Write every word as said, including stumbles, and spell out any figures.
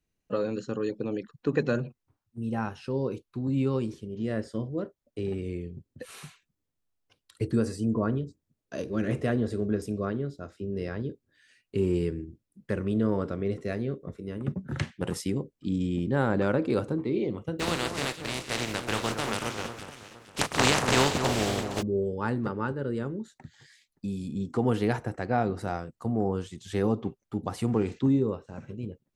para el desarrollo económico. ¿Tú qué tal? Mirá, yo estudio ingeniería de software. eh, estudio hace cinco años. Eh, bueno, este año se cumplen cinco años, a fin de año. Eh, termino también este año, a fin de año. Me recibo. Y nada, la verdad que bastante bien, bastante bueno. Es una experiencia linda, pero contame, Roger, ¿qué estudiaste vos como, como alma mater, digamos? ¿Y, y cómo llegaste hasta acá? O sea, ¿cómo ll- llegó tu, tu pasión por el estudio hasta Argentina?